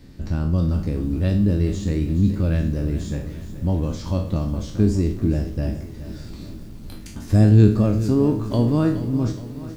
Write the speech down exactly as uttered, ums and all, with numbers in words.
Vannak-e új rendeléseik, mik a rendelések, magas, hatalmas középületek, felhőkarcolók, avagy most